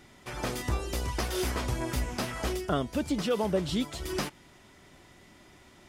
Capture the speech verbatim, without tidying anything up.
Un petit job en Belgique